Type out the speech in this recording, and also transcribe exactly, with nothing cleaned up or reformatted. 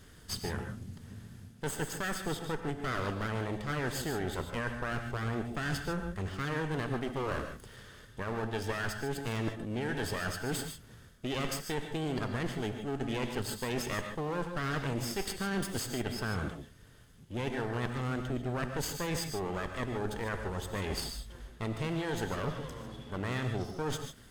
Spear. The success was quickly followed by an entire series of aircraft flying faster and higher than ever before. There were disasters and near disasters. The X fifteen eventually flew to the edge of space at four, five, and six times the speed of sound. Yeager went on to direct the space school at Edwards Air Force Base. And ten years ago, the man who first